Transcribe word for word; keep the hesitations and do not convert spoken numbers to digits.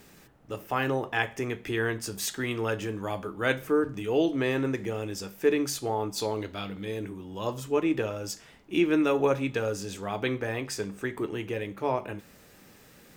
The final acting appearance of screen legend Robert Redford, The Old Man and the Gun, is a fitting swan song about a man who loves what he does, even though what he does is robbing banks and frequently getting caught and